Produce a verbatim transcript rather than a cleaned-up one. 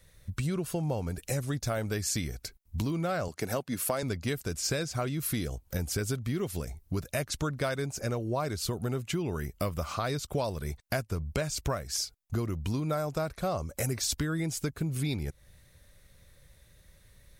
Beautiful moment every time they see it. Blue Nile can help you find the gift that says how you feel and says it beautifully, with expert guidance and a wide assortment of jewelry of the highest quality at the best price. Go to Blue Nile dot com and experience the convenience.